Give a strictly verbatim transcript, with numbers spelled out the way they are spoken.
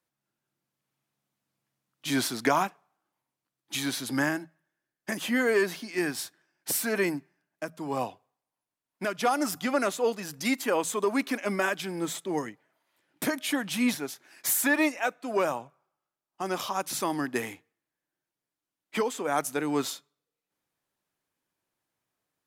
Jesus is God. Jesus is man. And here is he is sitting at the well. Now, John has given us all these details so that we can imagine the story. Picture Jesus sitting at the well on a hot summer day. He also adds that it was